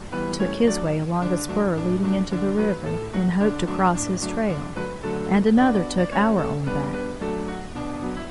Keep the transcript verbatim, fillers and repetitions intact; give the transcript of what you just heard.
took his way along the spur leading into the river in hope to cross his trail, and another took our own back.